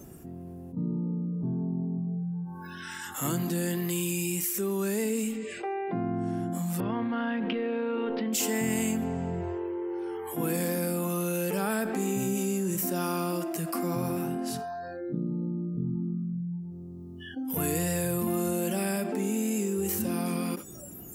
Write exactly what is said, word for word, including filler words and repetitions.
Underneath the weight of all my guilt and shame, where would I be without the cross? Where